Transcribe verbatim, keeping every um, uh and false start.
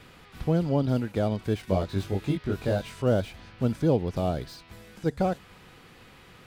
Twin one hundred gallon fish boxes will keep your catch fresh when filled with ice. The cock